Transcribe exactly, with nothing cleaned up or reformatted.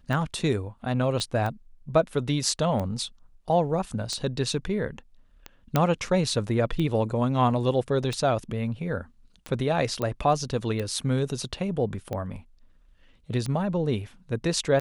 Now, too, I noticed that, but for these stones, all roughness had disappeared. Not a trace of the upheaval going on a little further south being here, for the ice lay positively as smooth as a table before me. It is my belief that this stretch